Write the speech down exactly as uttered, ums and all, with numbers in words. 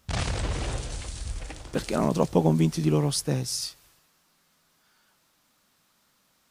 perché erano troppo convinti di loro stessi.